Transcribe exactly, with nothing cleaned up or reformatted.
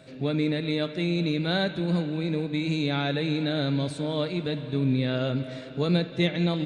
ومن اليقين ما تهون به علينا مصائب الدنيا ومتعنا